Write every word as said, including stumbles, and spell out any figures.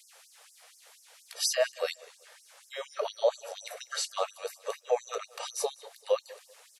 Sadly, we would all usually respond with the form of a puzzled look